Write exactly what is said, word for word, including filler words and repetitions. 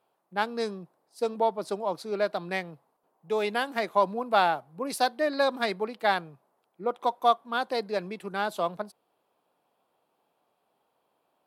นางหนึ่งซึ่งบ่ประสงค์ออกชื่อและตำแหน่งโดยนางให้ข้อมูลว่าบริษัทได้เริ่มให้บริการรถก๊อกๆมาแต่เดือนมิถุนายนสองพัน